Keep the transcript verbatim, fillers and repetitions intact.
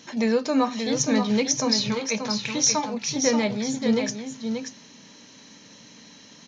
Des automorphismes d'une extension est un puissant outil d'analyse d'une extension.